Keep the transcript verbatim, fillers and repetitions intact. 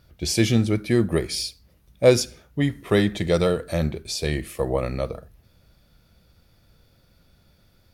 decisions with your grace, as we pray together and say for one another.